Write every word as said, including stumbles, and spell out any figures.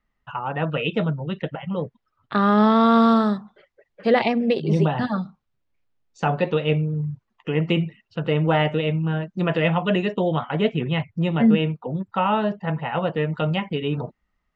Họ đã vẽ cho mình một cái kịch bản luôn. À, thế là em bị Nhưng dính mà hả? xong cái tụi em tụi em tin, xong tụi em qua tụi em ờ, nhưng mà tụi em không có đi cái tour mà họ giới thiệu nha, nhưng mà tụi Ừ. em cũng có tham khảo và tụi em cân nhắc thì đi một